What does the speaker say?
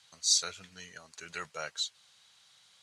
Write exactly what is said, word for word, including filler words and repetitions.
uncertainly onto their backs.